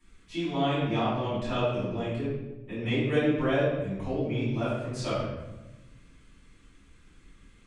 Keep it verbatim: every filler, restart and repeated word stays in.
She lined the oblong tub with a blanket and made ready bread and cold meat left from supper.